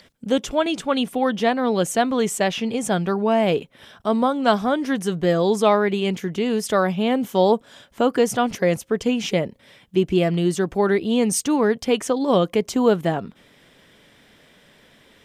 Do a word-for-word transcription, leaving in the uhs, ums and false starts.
The twenty twenty-four General Assembly session is underway. Among the hundreds of bills already introduced are a handful focused on transportation. V P M News reporter Ian Stewart takes a look at two of them.